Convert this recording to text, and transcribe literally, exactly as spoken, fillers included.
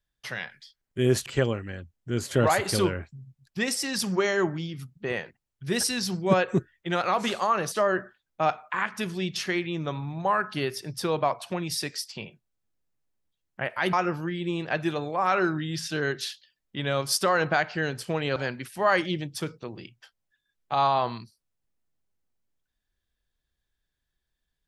trend. This killer, man. This truck's right? killer. So this is where we've been. This is what, you know, and I'll be honest, start uh, actively trading the markets until about twenty sixteen. Right? I did a lot of reading. I did a lot of research, you know, starting back here in twenty eleven before I even took the leap. Um,